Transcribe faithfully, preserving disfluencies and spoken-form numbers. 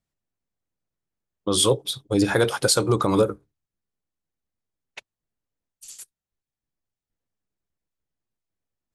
بالظبط، ودي حاجه تحتسب له كمدرب.